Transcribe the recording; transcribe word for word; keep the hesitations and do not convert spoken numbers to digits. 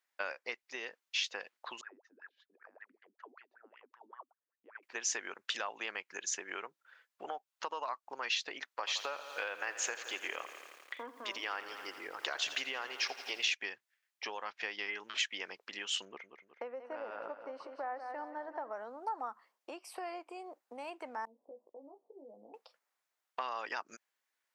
Eee, etli, işte, kuzu etidir, ne bileyim, tavuk etinden yapılma yemekleri seviyorum. Pilavlı yemekleri seviyorum. Bu noktada da aklıma, işte, ilk başta, eee, mensef geliyor. Hı hı. Biryani geliyor. Gerçi biryani çok geniş bir coğrafyaya yayılmış bir yemek biliyorsundur. Evet, evet. Eee Çok değişik versiyonları da var onun ama ilk söylediğin neydi mensef? O nasıl bir yemek? Aaa, ya